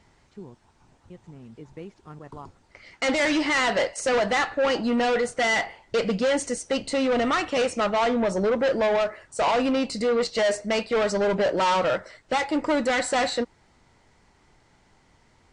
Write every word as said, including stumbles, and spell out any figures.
Tool. Its name is based on Weblog. And there you have it. So at that point you notice that it begins to speak to you, and in my case my volume was a little bit lower, so all you need to do is just make yours a little bit louder. That concludes our session.